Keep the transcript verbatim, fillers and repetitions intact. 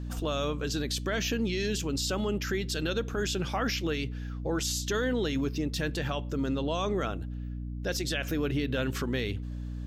Tough love is an expression used when someone treats another person harshly or sternly with the intent to help them in the long run. That's exactly what he had done for me.